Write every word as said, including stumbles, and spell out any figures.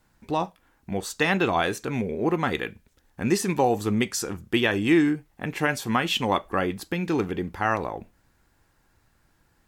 simpler, more standardized and more automated, and this involves a mix of B A U and transformational upgrades being delivered in parallel.